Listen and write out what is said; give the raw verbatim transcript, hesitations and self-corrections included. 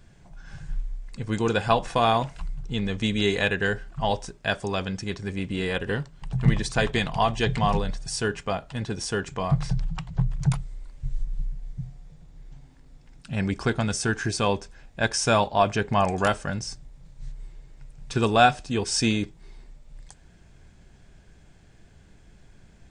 If we go to the help file in the V B A editor, Alt F eleven to get to the V B A editor, and we just type in object model into the search bo into the search box, and we click on the search result Excel object model reference. To the left, you'll see